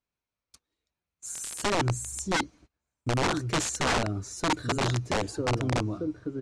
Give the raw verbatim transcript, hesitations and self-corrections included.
Celle-ci, Marcassar, seule très agitée, elle se retourne de moi.